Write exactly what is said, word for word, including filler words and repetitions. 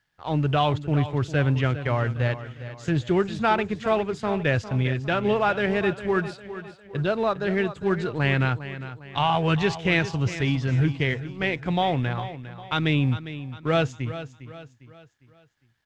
on the Dogs twenty-four seven junkyard that since Georgia's not in control of its own destiny, it doesn't look like they're headed towards it doesn't look like they're headed towards Atlanta. Oh, well, just cancel the season. Who cares? Man, come on now. I mean, Rusty.